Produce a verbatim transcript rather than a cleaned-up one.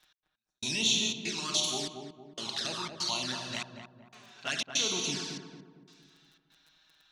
Initially launched work on covered climate now. And I just showed with you